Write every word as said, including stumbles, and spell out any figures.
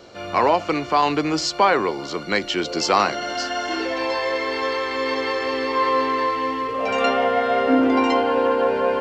are often found in the spirals of nature's designs.